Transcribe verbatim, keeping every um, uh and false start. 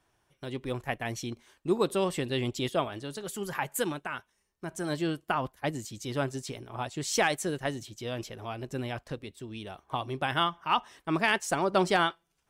那就不用太担心。如果最后选择权结算完之后，这个数字还这么大，那真的就是到台指期结算之前的话，就下一次的台指期结算前的话，那真的要特别注意了。好，明白哈？好，那我们看一下掌握动向。